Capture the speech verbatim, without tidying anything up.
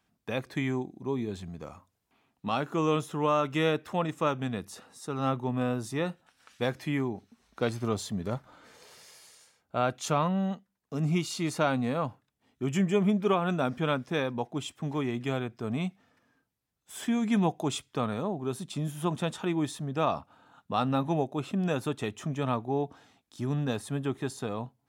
Back to You로 이어집니다. 마이클 런스트락의 twenty-five minutes, 셀레나 고메즈의 Back to You까지 들었습니다. 아, 정은희 씨 사연이에요. 요즘 좀 힘들어하는 남편한테 먹고 싶은 거 얘기하랬더니 수육이 먹고 싶다네요. 그래서 진수성찬 차리고 있습니다. 만난 거 먹고 힘내서 재충전하고 기운 냈으면 좋겠어요.